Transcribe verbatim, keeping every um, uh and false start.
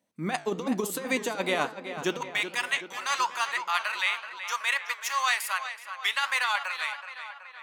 ਮੈਂ ਉਦੋਂ ਗੁੱਸੇ ਵਿੱਚ ਆ ਗਿਆ ਜਦੋਂ ਬੇਕਰ ਨੇ ਉਹਨਾਂ ਲੋਕਾਂ ਦੇ ਆਰਡਰ ਲਏ ਜੋ ਮੇਰੇ ਪਿੱਛੋਂ ਆਏ ਸਨ ਬਿਨਾਂ ਮੇਰਾ ਆਰਡਰ ਲਏ।